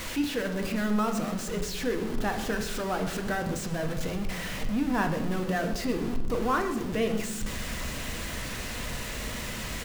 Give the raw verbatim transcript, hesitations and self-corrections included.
feature of the Karamazovs, it's true, that thirst for life regardless of everything. You have it, no doubt, too. But why is it base?